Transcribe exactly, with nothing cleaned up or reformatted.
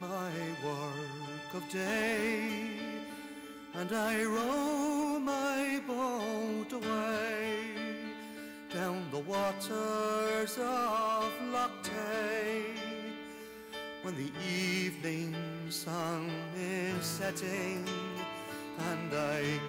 my work of day, and I row my boat away down the waters of Loch Tay. When the evening sun is setting and I